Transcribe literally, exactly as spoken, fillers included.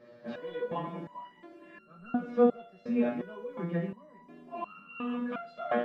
So good to see you. You know, we were getting worried. Oh, I'm kind of sorry.